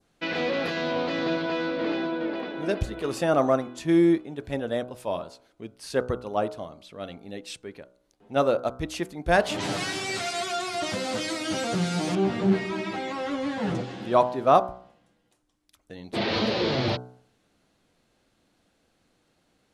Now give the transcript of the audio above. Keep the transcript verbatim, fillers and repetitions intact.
With that particular sound, I'm running two independent amplifiers with separate delay times running in each speaker. Another a pitch shifting patch. The octave up, then into